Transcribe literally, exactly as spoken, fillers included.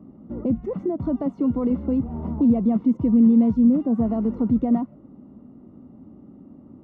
Et toute notre passion pour les fruits. Il y a bien plus que vous ne l'imaginez dans un verre de Tropicana.